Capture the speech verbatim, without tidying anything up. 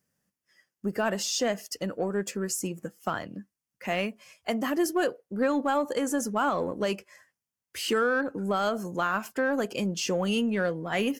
We got to shift in order to receive the fun. Okay. And that is what real wealth is as well. Like pure love, laughter, like enjoying your life